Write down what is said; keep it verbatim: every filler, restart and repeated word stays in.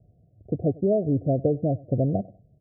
to take your retail business to the next